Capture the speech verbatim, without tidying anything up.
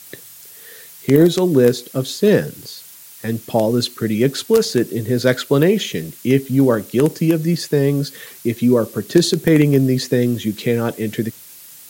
Here's a list of sins, and Paul is pretty explicit in his explanation. If you are guilty of these things, if you are participating in these things, you cannot enter the